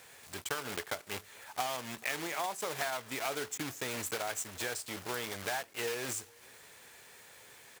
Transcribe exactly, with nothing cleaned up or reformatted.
determined to cut me. Um, and we also have the other two things that I suggest you bring, and that is